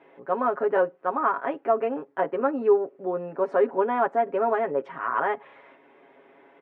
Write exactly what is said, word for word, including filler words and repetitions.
咁啊佢就諗下，誒究竟誒點樣要換個水管咧，或者係點樣揾人嚟查咧？